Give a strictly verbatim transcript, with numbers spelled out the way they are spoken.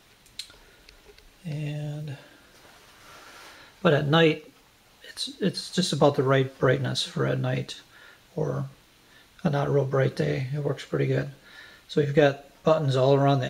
And but at night, it's it's just about the right brightness for at night or a not real bright day. It works pretty good. So you've got buttons all around the